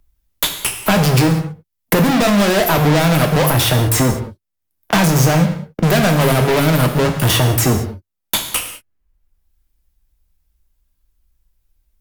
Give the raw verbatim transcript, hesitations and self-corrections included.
Ajụjụ: kedu mba nwere agbụrụ a na-akpọ Ashanti? Azịza: Ghana nwere agbụrụ a na-akpọ Ashanti.